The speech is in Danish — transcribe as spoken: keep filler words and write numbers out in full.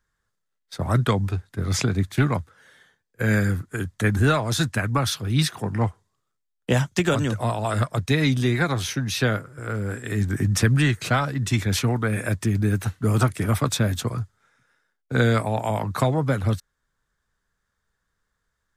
Så er han dumpet. Det er der slet ikke tvivl om. Øh, den hedder også Danmarks Riges Grundlov. Ja, det gør den jo. Og, og, og deri ligger der, synes jeg, øh, en, en temmelig klar indikation af, at det er noget, der gælder for territoriet. Øh, og, og kommer man her